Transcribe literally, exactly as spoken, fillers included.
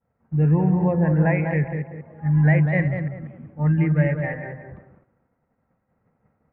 The room was enlightened, enlightened only by a candle.